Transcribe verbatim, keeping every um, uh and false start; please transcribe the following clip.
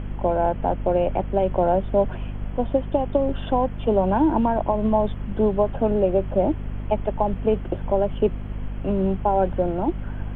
করা, তারপরে অ্যাপ্লাই করা। সো প্রসেসটা এত শর্ট ছিল না, আমার অলমোস্ট দু বছর লেগেছে একটা কমপ্লিট স্কলারশিপ পাওয়ার জন্য।